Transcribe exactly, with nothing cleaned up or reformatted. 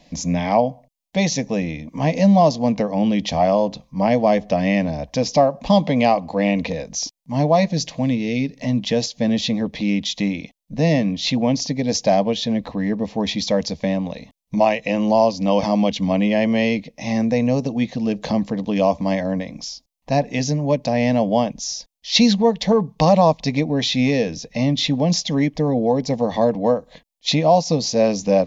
now? Basically, my in-laws want their only child, my wife Diana, to start pumping out grandkids. My wife is twenty-eight and just finishing her P H D. Then, she wants to get established in a career before she starts a family. My in-laws know how much money I make, and they know that we could live comfortably off my earnings. That isn't what Diana wants. She's worked her butt off to get where she is, and she wants to reap the rewards of her hard work. She also says that